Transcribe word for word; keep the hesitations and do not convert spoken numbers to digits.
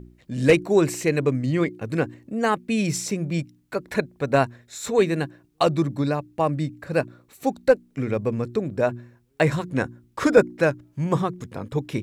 ꯂꯩꯀꯣꯜ ꯁꯦꯟꯅꯕ ꯃꯤꯑꯣꯏ ꯑꯗꯨꯅ ꯅꯥꯄꯤ ꯁꯤꯡꯕꯤ ꯀꯛꯊꯠꯄꯗ ꯁꯣꯏꯗꯅ ꯑꯗꯨꯔꯒꯨꯂꯥꯞ ꯄꯥꯝꯕꯤ ꯈꯔ ꯐꯨꯛꯇꯠꯂꯨꯔꯕ ꯃꯇꯨꯡꯗ ꯑꯩꯍꯥꯛꯅ ꯈꯨꯗꯛꯇ ꯃꯍꯥꯛꯄꯨ ꯇꯥꯟꯊꯣꯛꯈꯤ ꯫